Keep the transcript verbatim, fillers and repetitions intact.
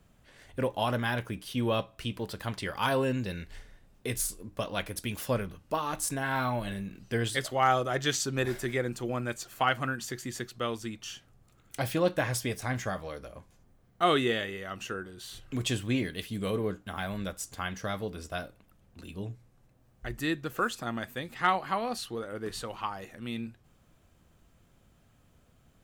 It'll automatically queue up people to come to your island, and it's but like it's being flooded with bots now, and there's it's wild. I just submitted to get into one that's five hundred sixty-six bells each. I feel like that has to be a time traveler though. Oh yeah, yeah, I'm sure it is. Which is weird. If you go to an island that's time traveled, is that legal? I did the first time, I think. How how else are they so high? I mean,